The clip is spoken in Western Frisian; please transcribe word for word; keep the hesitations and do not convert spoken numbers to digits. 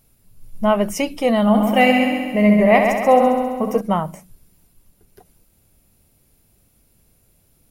Nei wat sykjen en omfreegjen bin ik derefter kommen hoe't it moat.